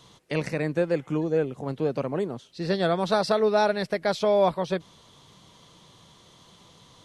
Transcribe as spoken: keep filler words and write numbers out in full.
el gerente del club del Juventud de Torremolinos. Sí, señor. Vamos a saludar en este caso a José